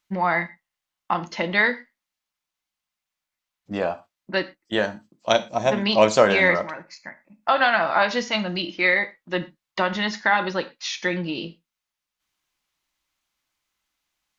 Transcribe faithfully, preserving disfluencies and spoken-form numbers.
more um tender. Yeah. The Yeah. I, I the haven't. Oh, meat sorry to here is more interrupt. like stringy. Oh no no, I was just saying the meat here, the Dungeness crab is like stringy.